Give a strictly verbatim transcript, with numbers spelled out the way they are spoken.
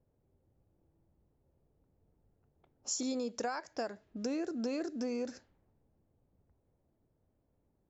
синий трактор дыр дыр дыр